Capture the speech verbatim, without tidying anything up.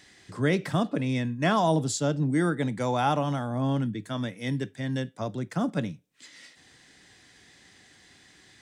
great company. And now all of a sudden we were going to go out on our own and become an independent public company.